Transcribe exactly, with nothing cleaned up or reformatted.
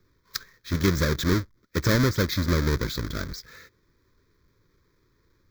She gives out to me. It's almost like she's my mother sometimes.